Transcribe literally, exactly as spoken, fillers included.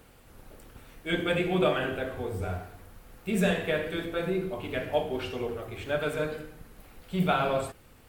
Ők pedig oda mentek hozzá. Tizenkettőt pedig, akiket apostoloknak is nevezett, kiválaszt